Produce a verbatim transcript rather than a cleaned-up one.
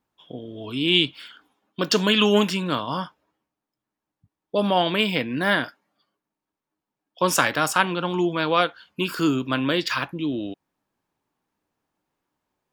โอ้โฮ มันจะไม่รู้จริง ๆ เหรอ? ว่ามองไม่เห็นน่ะ คนสายตาสั้นก็ต้องรู้ไหมว่า นี่คือมันไม่ชัดอยู่